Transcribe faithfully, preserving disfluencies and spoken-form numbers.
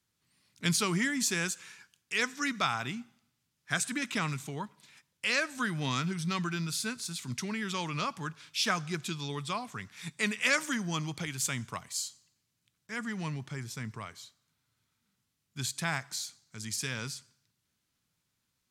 And so here he says, everybody has to be accounted for. Everyone who's numbered in the census from twenty years old and upward shall give to the Lord's offering. And everyone will pay the same price. Everyone will pay the same price. This tax, as he says,